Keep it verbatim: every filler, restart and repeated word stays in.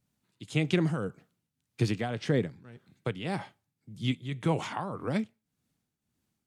You can't get him hurt because you got to trade him. Right. But yeah, you, you go hard, right?